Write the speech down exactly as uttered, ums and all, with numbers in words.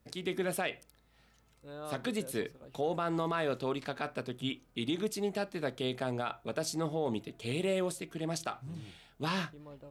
聞いてください。昨日交番の前を通りかかった時、入り口に立ってた警官が私の方を見て敬礼をしてくれました。うん、わあ、